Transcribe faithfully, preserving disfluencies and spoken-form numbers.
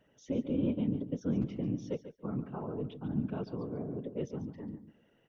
City in Islington, Sixth Form College on Goswell Road, Islington.